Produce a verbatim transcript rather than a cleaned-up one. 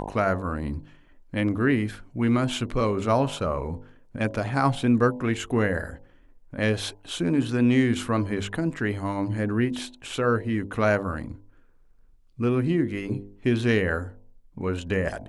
Clavering. And grief we must suppose also at the house in Berkeley Square, as soon as the news from his country home had reached Sir Hugh Clavering. Little Hughie, his heir, was dead.